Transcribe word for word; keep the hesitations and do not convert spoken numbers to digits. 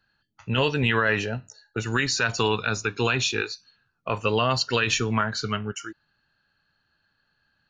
Northern Eurasia was resettled as the glaciers of the last glacial maximum retreat.